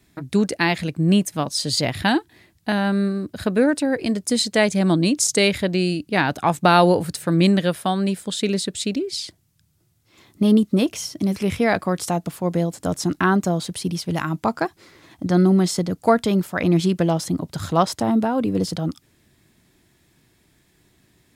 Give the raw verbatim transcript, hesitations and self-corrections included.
doet eigenlijk niet wat ze zeggen. Um, gebeurt er in de tussentijd helemaal niets tegen die, ja, het afbouwen of het verminderen van die fossiele subsidies? Nee, niet niks. In het regeerakkoord staat bijvoorbeeld dat ze een aantal subsidies willen aanpakken. Dan noemen ze de korting voor energiebelasting op de glastuinbouw. Die willen ze dan